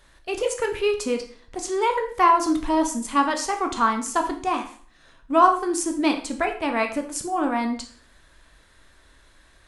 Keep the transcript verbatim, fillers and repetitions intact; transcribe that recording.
It is computed that eleven thousand persons have at several times suffered death, rather than submit to break their eggs at the smaller end.